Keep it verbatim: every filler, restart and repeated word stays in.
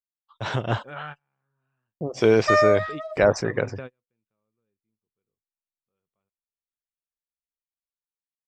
Ah, Sí, sí, sí, y casi, casi. casualmente había pensado lo de cinco, pero lo de pasar.